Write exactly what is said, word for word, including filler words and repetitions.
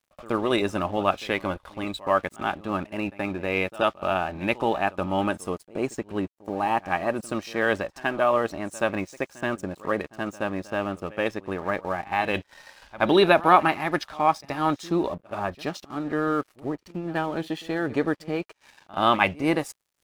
There really isn't a whole lot shaking with CleanSpark. It's not doing anything today. It's up a nickel at the moment, so it's basically flat. I added some shares at ten dollars and seventy-six cents, and it's right at ten seventy-seven, so basically right where I added. I believe that brought my average cost down to uh, just under fourteen dollars a share, give or take. Um, I did